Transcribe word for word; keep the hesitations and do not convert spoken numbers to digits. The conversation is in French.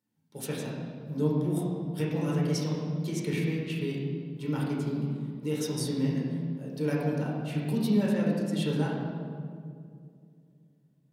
Pour faire ça. Donc pour répondre à ta question, qu'est-ce que je fais? Je fais du marketing, des ressources humaines, heu, de la compta. Je continue à faire de toutes ces choses-là